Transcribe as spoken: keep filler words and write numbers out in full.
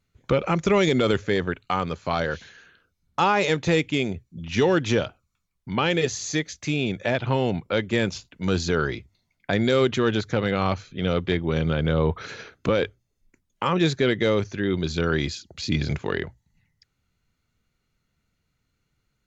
But I'm throwing another favorite on the fire. I am taking Georgia minus sixteen at home against Missouri. I know Georgia's coming off, you know, a big win. I know, but I'm just going to go through Missouri's season for you.